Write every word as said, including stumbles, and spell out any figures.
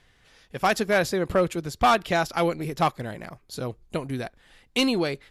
If I took that same approach with this podcast, I wouldn't be talking right now. So don't do that. Anyway,